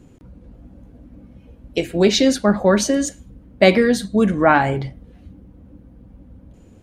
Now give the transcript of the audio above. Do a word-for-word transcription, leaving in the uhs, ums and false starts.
If wishes were horses, beggars would ride.